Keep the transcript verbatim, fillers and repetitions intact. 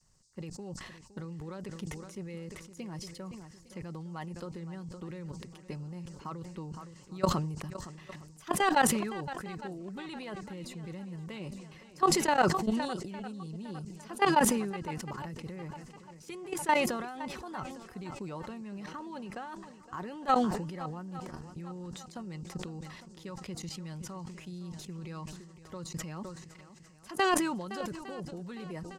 그리고 여러분 몰아듣기 특집의 특징 아시죠? 제가 너무 많이 떠들면 노래를 못 듣기 때문에 바로 또 이어갑니다. 찾아가세요. 그리고 오블리비아한테 준비를 했는데 청취자 공이일이 님이 찾아가세요에 대해서 말하기를 신디사이저랑 현악 그리고 여덟 명의 하모니가 아름다운 곡이라고 합니다. 이 추천 멘트도 기억해 주시면서 귀 기울여 들어주세요. 찾아가세요 먼저 듣고 오블리비아